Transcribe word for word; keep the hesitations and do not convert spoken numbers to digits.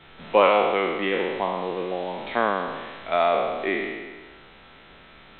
but also be able to plan over the long term. Uh, it,